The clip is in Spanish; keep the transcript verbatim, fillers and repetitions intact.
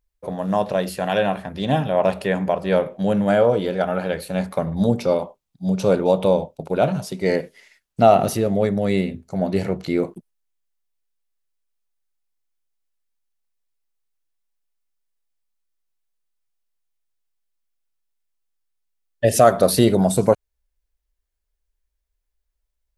como no tradicional en Argentina. La verdad es que es un partido muy nuevo y él ganó las elecciones con mucho, mucho del voto popular. Así que nada, ha sido muy, muy como disruptivo. Exacto, sí, como súper.